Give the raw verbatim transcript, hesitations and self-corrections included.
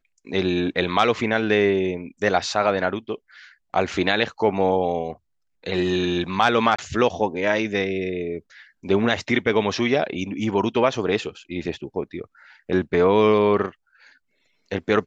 el, el malo final de, de la saga de Naruto, al final es como el malo más flojo que hay de, de una estirpe como suya, y, y Boruto va sobre esos. Y dices tú, "Jo, tío, el peor, el peor